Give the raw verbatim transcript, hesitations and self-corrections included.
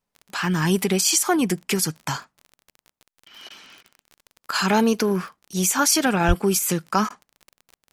반 아이들의 시선이 느껴졌다. 가람이도 이 사실을 알고 있을까?